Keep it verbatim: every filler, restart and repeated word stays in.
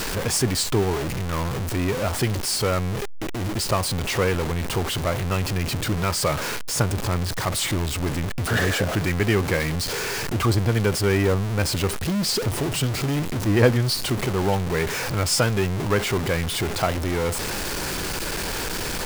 a silly story, you know. The I think it's um, it, it starts in the trailer when he talks about in nineteen eighty-two NASA sent a time capsules with information, including video games. It was intended as a um, message of peace. Unfortunately, the aliens took it the wrong way and are sending retro games to attack the Earth.